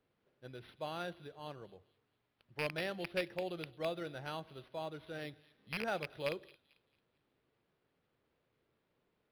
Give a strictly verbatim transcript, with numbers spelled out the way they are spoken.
and despise the honorable. For a man will take hold of his brother in the house of his father, saying, You have a cloak.